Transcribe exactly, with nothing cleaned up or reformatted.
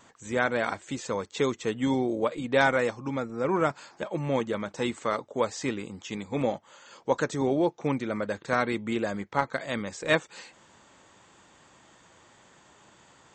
Ziara ya afisa wa cheo cha juu wa idara ya huduma za dharura ya Umoja wa Mataifa kuwasili nchini humo. Wakati huo huo, kundi la madaktari bila ya mipaka M S F